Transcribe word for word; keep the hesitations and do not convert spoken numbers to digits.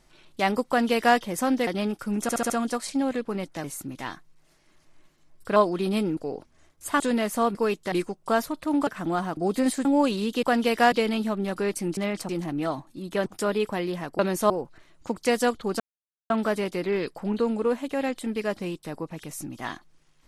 양국 관계가 개선되는 긍정적 신호를 보냈다고 했습니다. 그러 우리는 사준에서 하고 있다 미국과 소통과 강화하고 모든 상호 이익의 관계가 되는 협력을 증진을 정진하며 이견적절히 관리하고 하면서 국제적 도전 과제들을 공동으로 해결할 준비가 돼 있다고 밝혔습니다.